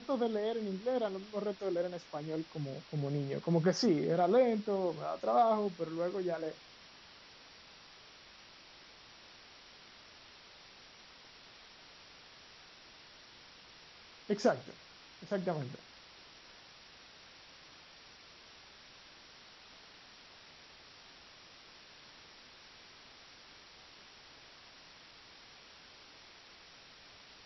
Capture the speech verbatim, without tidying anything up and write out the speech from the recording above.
de leer en inglés eran los mismos retos de leer en español como, como niño. Como que sí, era lento, me daba trabajo, pero luego ya le... Exacto, exactamente.